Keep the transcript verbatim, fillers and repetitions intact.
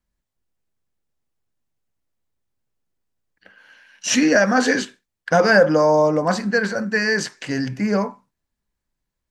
Sí, además es, a ver, lo, lo más interesante es que el tío